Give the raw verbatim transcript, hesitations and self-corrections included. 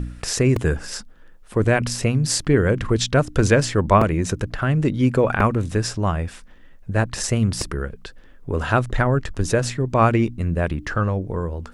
Say this, for that same Spirit which doth possess your bodies at the time that ye go out of this life, that same Spirit will have power to possess your body in that eternal world.